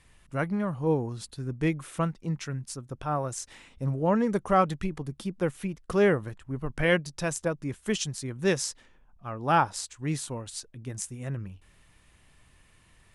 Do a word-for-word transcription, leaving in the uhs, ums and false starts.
dragging her hose to the big front entrance of the palace and warning the crowded people to keep their feet clear of it, we prepared to test out the efficiency of this, our last resource against the enemy.